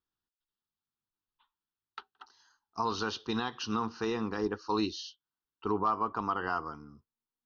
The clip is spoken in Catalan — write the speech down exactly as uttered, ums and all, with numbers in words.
Els espinacs no em feien gaire feliç: trobava que amargaven.